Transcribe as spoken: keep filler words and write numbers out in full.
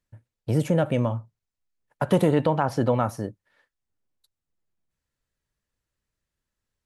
你是去那边吗？啊，对对对，东大寺，东大寺。